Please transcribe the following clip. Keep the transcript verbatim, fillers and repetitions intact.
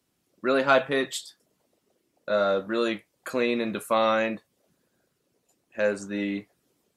really high pitched, uh, really clean and defined. Has the